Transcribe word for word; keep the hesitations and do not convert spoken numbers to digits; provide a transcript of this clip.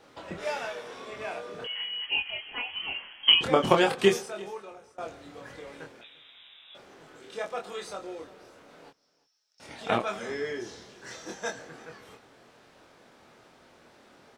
Ma première question. Qui n'a pas trouvé ça drôle? Qui n'a pas vu?